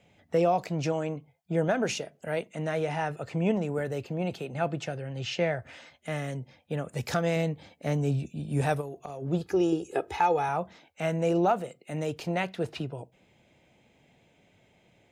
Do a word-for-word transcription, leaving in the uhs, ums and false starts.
they all can join your membership, right? And now you have a community where they communicate and help each other and they share. And, you know, they come in and they, you have a, a weekly uh, powwow and they love it and they connect with people.